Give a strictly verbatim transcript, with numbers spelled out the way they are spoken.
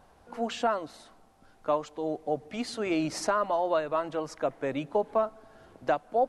Kakvu šansu, kao što opisuje i sama ova evanđelska perikopa, da